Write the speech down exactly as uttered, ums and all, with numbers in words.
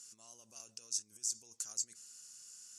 I'm all about those invisible cosmic